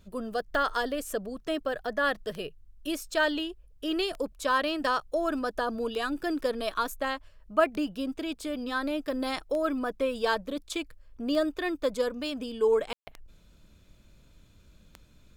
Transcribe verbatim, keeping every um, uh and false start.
गुणवत्ता आह्‌ले सबूतें पर अधारत हे, इस चाल्ली, इ'नें उपचारें दा होर मता मूल्यांकन करने आस्तै बड्डी गिनतरी च ञ्याणें कन्नै होर मते यादृच्छिक, नियंत्रण तजरबें दी लोड़ ऐ।